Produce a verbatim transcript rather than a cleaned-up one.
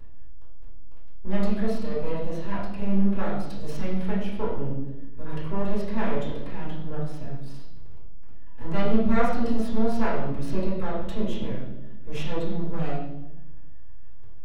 Monte Cristo gave his hat, cane and gloves to the same French footman who had called his carriage at the Count of Morcerf's. And then he passed into the small salon preceded by Bertuccio, who showed him the way.